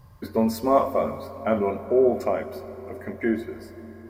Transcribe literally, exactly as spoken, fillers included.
Used on smartphones and on all types of computers.